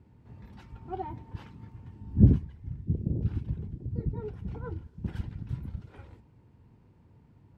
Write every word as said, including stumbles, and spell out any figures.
Vabbè.